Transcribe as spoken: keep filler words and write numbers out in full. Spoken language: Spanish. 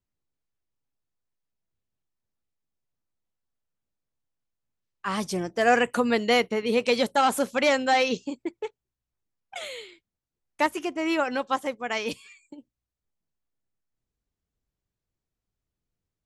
Ah, yo no te lo recomendé, te dije que yo estaba sufriendo ahí. Casi que te digo, no pasáis por ahí.